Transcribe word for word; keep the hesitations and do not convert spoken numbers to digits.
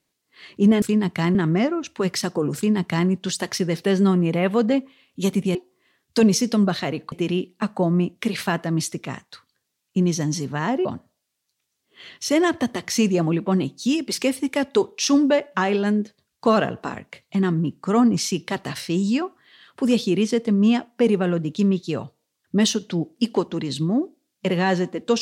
Είναι να κάνει ένα μέρος που εξακολουθεί να κάνει τους ταξιδευτές να ονειρεύονται για τη διαδικασία. Το νησί των Μπαχαρικών τηρεί ακόμη κρυφά τα μυστικά του. Είναι η Ζανζιβάρη. Σε ένα από τα ταξίδια μου λοιπόν εκεί επισκέφθηκα το Chumbe Island Coral Park, ένα μικρό νησί καταφύγιο που διαχειρίζεται μια περιβαλλοντική ΜΚΟ. Μέσω του οικοτουρισμού εργάζεται τόσο